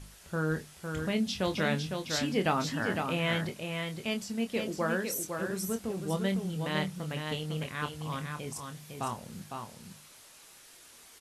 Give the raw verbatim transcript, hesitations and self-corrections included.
her, her twin children, twin children cheated on cheated her, on and, her. and and to make it, and worse, to make it worse, it was with a woman with a he woman met from a gaming app on his, on his phone. phone.